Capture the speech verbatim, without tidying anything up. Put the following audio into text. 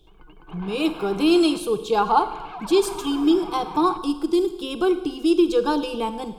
में कदें नेईं सोचेआ हा जे स्ट्रीमिंग ऐपां इक दिन केबल टीवी दी जगह लेई लैङन।